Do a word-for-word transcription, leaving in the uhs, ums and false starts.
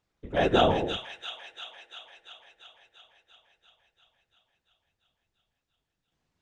Perdão.